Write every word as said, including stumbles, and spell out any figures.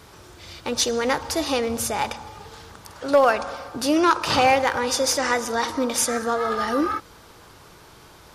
And she went up to him and said, Lord, do you not care that my sister has left me to serve all alone?